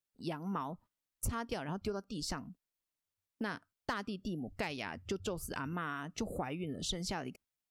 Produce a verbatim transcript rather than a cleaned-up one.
羊毛擦掉，然后丢到地上。那大地地母盖亚就咒死阿嬷，就怀孕了，生下了一个